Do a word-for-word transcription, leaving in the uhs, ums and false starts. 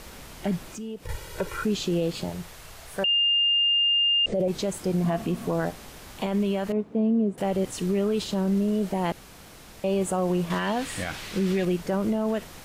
a deep appreciation for that I just didn't have before. And the other thing is that it's really shown me that today is all we have. Yeah. We really don't know what